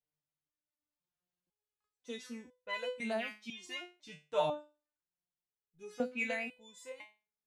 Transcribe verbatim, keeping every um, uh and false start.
चश्म पहला किला है ची से चित्तौड़, दूसरा किला है कू से